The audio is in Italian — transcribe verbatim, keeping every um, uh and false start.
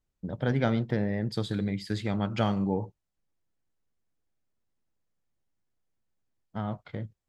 Praticamente, non so se l'hai mai visto, si chiama Django. Ah, ok.